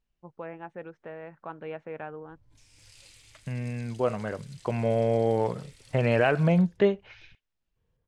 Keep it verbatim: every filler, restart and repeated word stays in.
¿O pueden hacer ustedes cuando ya se gradúan? Mm, bueno, mira, como generalmente